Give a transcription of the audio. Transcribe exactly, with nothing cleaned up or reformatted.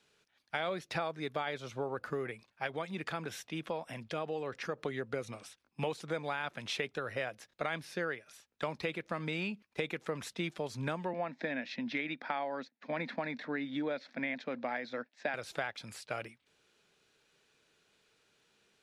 I always tell the advisors we're recruiting, I want you to come to Stifel and double or triple your business. Most of them laugh and shake their heads, but I'm serious. Don't take it from me. Take it from Stifel's number one finish in J D Power's twenty twenty-three U S Financial Advisor Satisfaction Study.